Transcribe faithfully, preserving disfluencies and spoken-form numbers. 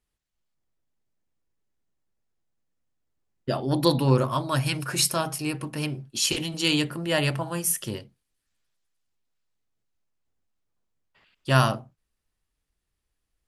Ya o da doğru ama hem kış tatili yapıp hem Şirince'ye yakın bir yer yapamayız ki. Ya